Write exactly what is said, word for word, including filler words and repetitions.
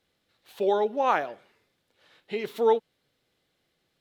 For a while. He, for a